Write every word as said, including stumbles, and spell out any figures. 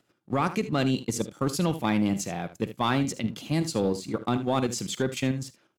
Rocket Money is a personal finance app that finds and cancels your unwanted subscriptions,